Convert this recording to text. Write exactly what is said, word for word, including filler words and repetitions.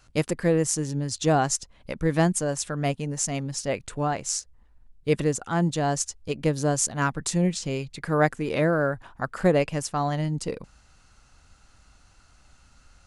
If the criticism is just, it prevents us from making the same mistake twice. If it is unjust, it gives us an opportunity to correct the error our critic has fallen into.